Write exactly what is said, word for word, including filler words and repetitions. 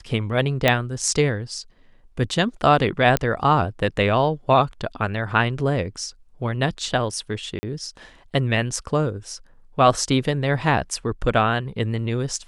came running down the stairs, but Jem thought it rather odd that they all walked on their hind legs, wore nutshells for shoes, and men's clothes, while Stephen their hats were put on in the newest